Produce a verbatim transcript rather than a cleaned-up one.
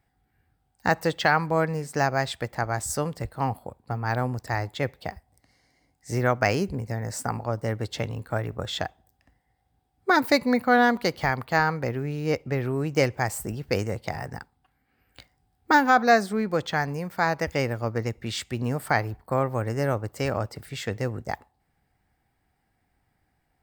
حتی چند بار نیز لبش به تبسم تکان خورد و مرا متعجب کرد. زیرا بعید می‌دانستم قادر به چنین کاری باشد. من فکر می‌کنم که کم کم به روی, به روی دلپستگی پیدا کردم. من قبل از روی با چندین فرد غیرقابل پیشبینی و فریبکار وارد رابطه عاطفی شده بودم.